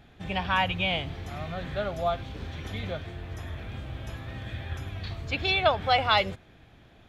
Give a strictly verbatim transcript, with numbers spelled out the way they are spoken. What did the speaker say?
He's gonna hide again. I don't know, you better watch Chiquita. Chiquita don't play hide and